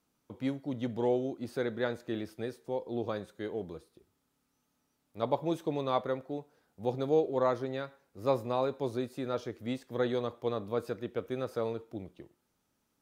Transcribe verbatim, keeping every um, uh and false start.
Копівку, Діброву і Серебрянське лісництво Луганської області. На Бахмутському напрямку вогневого ураження зазнали позиції наших військ в районах понад двадцяти п'яти населених пунктів.